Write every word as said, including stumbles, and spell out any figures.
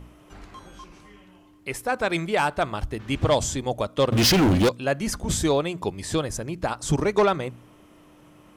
È stata rinviata a martedì prossimo, quattordici luglio, la discussione in Commissione Sanità sul regolamento